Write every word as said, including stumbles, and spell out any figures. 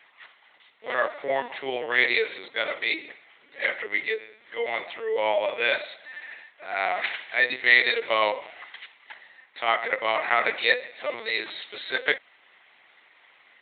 where our form tool radius is going to be after we get going through all of this. Uh, I debated about talking about how to get some of these specific